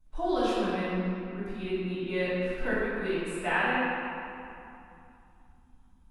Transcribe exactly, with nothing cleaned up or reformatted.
Polish women, repeated Media, perfectly ecstatic.